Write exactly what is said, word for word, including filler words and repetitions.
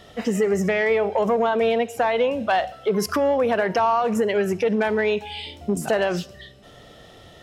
Because it was very overwhelming and exciting, but it was cool. We had our dogs and it was a good memory instead nice. of